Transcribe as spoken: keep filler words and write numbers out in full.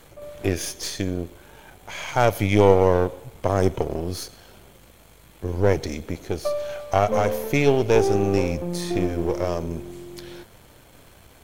is to have your Bibles ready, because I, I feel there's a need to um,